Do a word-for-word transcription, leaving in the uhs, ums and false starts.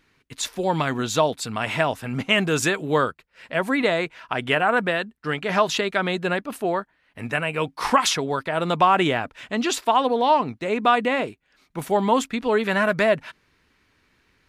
It's for my results and my health, and man, does it work. Every day, I get out of bed, drink a health shake I made the night before, and then I go crush a workout in the Body app and just follow along day by day. Before most people are even out of bed,